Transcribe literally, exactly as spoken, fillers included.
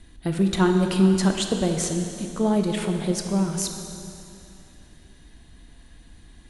Every time the king touched the basin, it glided from his grasp.